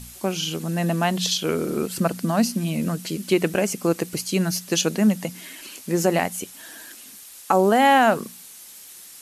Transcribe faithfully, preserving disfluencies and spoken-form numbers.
Також вони не менш смертоносні, ну, ті, ті депресії, коли ти постійно сидиш один і ти в ізоляції. Але